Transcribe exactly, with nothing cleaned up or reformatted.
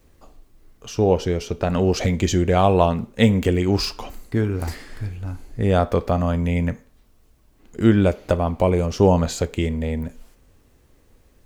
suosiossa tämän uushenkisyyden alla on enkeliusko. Kyllä, kyllä. Ja tota noin niin yllättävän paljon Suomessakin niin